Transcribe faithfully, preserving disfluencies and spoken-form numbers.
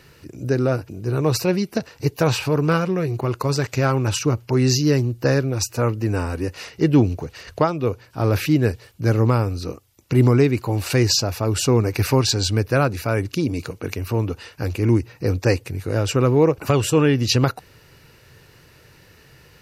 della, della nostra vita e trasformarlo in qualcosa che ha una sua poesia interna straordinaria. E dunque, quando alla fine del romanzo Primo Levi confessa a Fausone che forse smetterà di fare il chimico, perché in fondo anche lui è un tecnico e ha il suo lavoro, Fausone gli dice: ma